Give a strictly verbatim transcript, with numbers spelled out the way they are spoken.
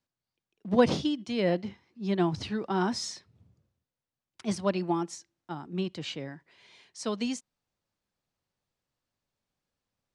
what he did, you know, through us is what he wants uh, me to share. So these